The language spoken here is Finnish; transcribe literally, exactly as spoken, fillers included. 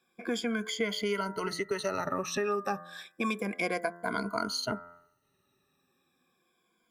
kysymyksiä Sheilan tulisi kysellä Russellilta ja miten edetä tämän kanssa.